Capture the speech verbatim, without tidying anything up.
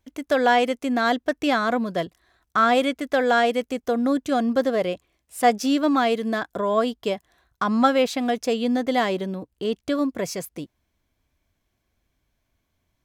ആയിരത്തിതൊള്ളായിരത്തിനാല്പത്തിയാറ് മുതൽ ആയിരത്തിതൊള്ളായിരത്തിതൊണ്ണൂറ്റിയൊൻപത് വരെ സജീവമായിരുന്ന റോയിക്ക് അമ്മവേഷങ്ങൾ ചെയ്യുന്നതിലായിരുന്നു ഏറ്റവും പ്രശസ്തി.